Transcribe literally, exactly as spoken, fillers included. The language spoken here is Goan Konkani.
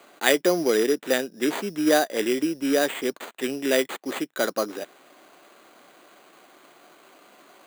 आयटम वळेरेंतल्यान देसी दिया एलईडी दिया शेप्ड स्ट्रिंग लायट्स कुशीक काडपाक जाय.